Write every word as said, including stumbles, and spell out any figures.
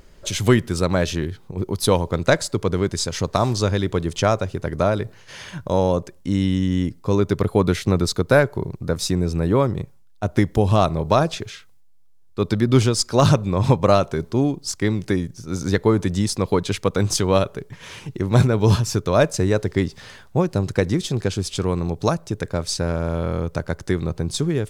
Чи ж вийти за межі у цього контексту, подивитися, що там взагалі по дівчатах і так далі. От. І коли ти приходиш на дискотеку, де всі незнайомі, а ти погано бачиш, то тобі дуже складно обрати ту, з ким ти, з якою ти дійсно хочеш потанцювати. І в мене була ситуація, я такий, ой, там така дівчинка щось в червоному платті, така вся так активно танцює,